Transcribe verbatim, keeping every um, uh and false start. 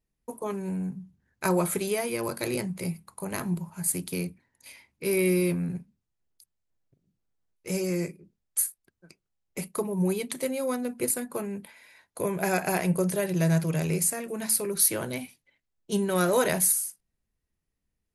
con agua fría y agua caliente, con ambos. Así que em, eh, es como muy entretenido cuando empiezan con, con- a, a encontrar en la naturaleza algunas soluciones innovadoras.